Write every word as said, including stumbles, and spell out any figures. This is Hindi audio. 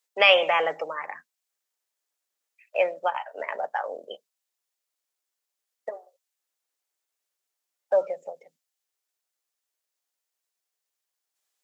नहीं पहले तुम्हारा, इस बार मैं बताऊंगी। तुम सोचो सोचो।